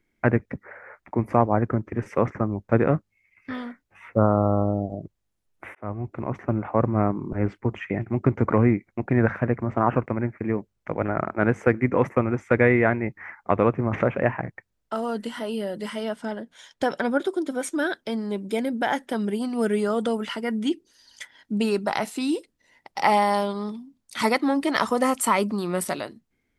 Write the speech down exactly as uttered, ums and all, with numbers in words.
عليك تكون صعبة عليك وانت لسه اصلا مبتدئة. مم. ف... فممكن اصلا الحوار ما ما يظبطش، يعني ممكن تكرهيه، ممكن يدخلك مثلا عشر تمارين في اليوم. طب انا انا لسه جديد اصلا ولسه جاي يعني، عضلاتي ما فيهاش اي حاجة. اه، دي حقيقة دي حقيقة فعلا. طب انا برضو كنت بسمع ان بجانب بقى التمرين والرياضة والحاجات دي بيبقى فيه آم، حاجات ممكن اخدها تساعدني مثلا.